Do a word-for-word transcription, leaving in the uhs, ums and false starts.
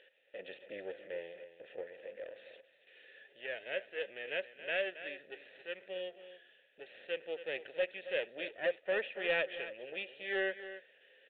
and just be with me before anything else. Yeah, that's it, man. That's that is the, the simple, the simple thing. Because like you said, we our first reaction when we hear